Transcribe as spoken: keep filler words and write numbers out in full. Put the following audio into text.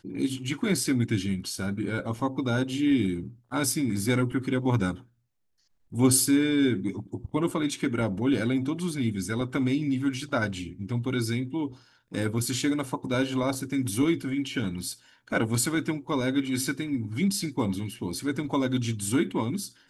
de conhecer muita gente, sabe? A, a faculdade, ah, sim, isso era o que eu queria abordar. Você, quando eu falei de quebrar a bolha, ela é em todos os níveis, ela também em nível de idade. Então, por exemplo, é, você chega na faculdade lá, você tem dezoito, vinte anos. Cara, você vai ter um colega de. Você tem vinte e cinco anos, vamos supor. Você vai ter um colega de dezoito anos